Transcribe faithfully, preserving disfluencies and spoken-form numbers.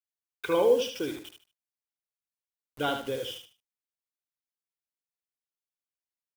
close to it that this